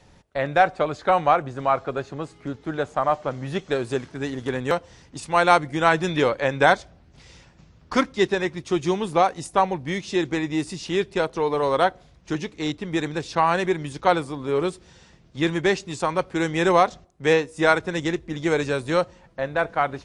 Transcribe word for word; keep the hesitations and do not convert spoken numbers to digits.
Ender Çalışkan var. Bizim arkadaşımız kültürle, sanatla, müzikle özellikle de ilgileniyor. İsmail abi günaydın diyor Ender. kırk yetenekli çocuğumuzla İstanbul Büyükşehir Belediyesi Şehir Tiyatroları olarak çocuk eğitim biriminde şahane bir müzikal hazırlıyoruz. yirmi beş Nisan'da premieri var ve ziyaretine gelip bilgi vereceğiz diyor. Ender kardeşim